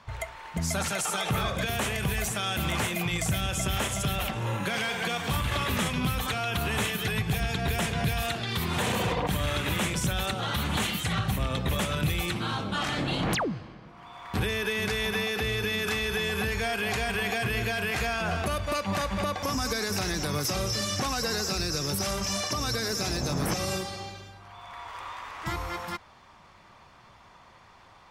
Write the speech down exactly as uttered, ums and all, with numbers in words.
सा सा सा ग ग रे रे सा नि नि नि सा सा सा ग ग ग प प म म ग रे रे ग ग ग प नि सा म प नि रे रे रे रे रे रे रे रे रे ग रे ग रे ग रे ग रे ग प प प प प म ग रे सा नि द ब सा म ग रे सा नि द ब सा म ग रे सा नि द ब सा